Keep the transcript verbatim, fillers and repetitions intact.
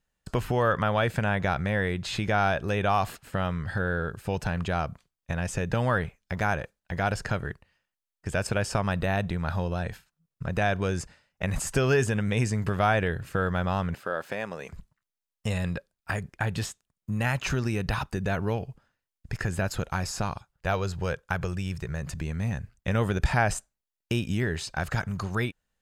Before my wife and I got married, she got laid off from her full-time job. And I said, don't worry, I got it. I got us covered. Because that's what I saw my dad do my whole life. My dad was, and it still is, an amazing provider for my mom and for our family. And I, I just naturally adopted that role because that's what I saw. That was what I believed it meant to be a man. And over the past eight years, I've gotten great